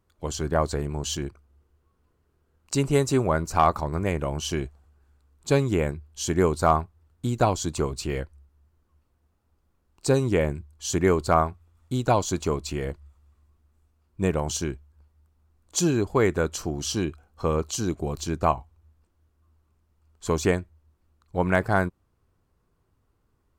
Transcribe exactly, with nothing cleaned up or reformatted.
我是廖哲一牧师。今天经文查考的内容是箴言十六章一到十九节。箴言十六章一到十九节，内容是智慧的处事和治国之道。首先，我们来看